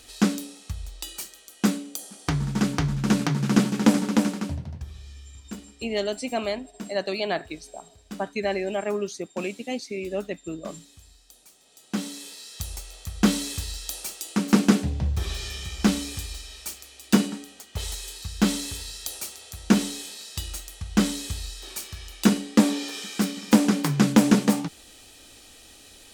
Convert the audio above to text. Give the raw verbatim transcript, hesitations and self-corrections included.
Ideològicament era teòric anarquista, partidari d'una revolució política i seguidor de Proudhon.